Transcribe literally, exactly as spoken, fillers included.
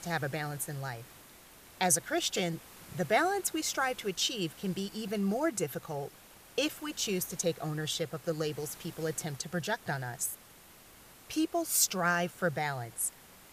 to have a balance in life. As a Christian, the balance we strive to achieve can be even more difficult if we choose to take ownership of the labels people attempt to project on us. People strive for balance,